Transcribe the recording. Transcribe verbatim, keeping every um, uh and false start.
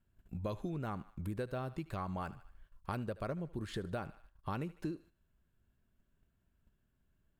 பகூனாம் விததாதி come on. அந்த பரமபுருஷர்தான் அனைத்து